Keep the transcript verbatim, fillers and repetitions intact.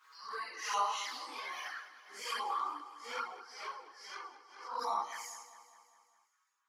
zéro un zéro zéro zéro trois